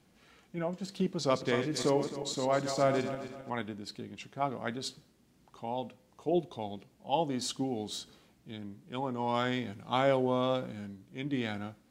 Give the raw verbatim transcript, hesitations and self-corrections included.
you know, just keep us updated. So, so I decided when I did this gig in Chicago, I just called, cold called all these schools in Illinois and Iowa and Indiana